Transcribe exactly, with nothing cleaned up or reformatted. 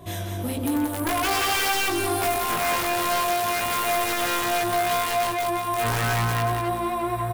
When you know